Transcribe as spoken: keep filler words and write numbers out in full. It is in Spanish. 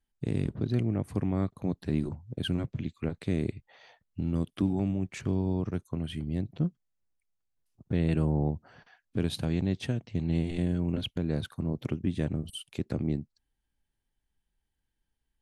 Eh, pues de alguna forma, como te digo, es una película que no tuvo mucho reconocimiento, pero, pero está bien hecha, tiene unas peleas con otros villanos que también